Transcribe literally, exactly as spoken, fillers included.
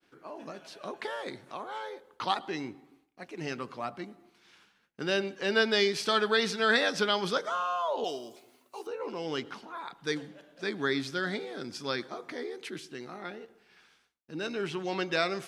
Oh, that's okay. All right. Clapping. I can handle clapping. And then and then they started raising their hands, and I was like, oh, oh, they don't only clap. They they raise their hands. Like, okay, interesting. All right. And then there's a woman down in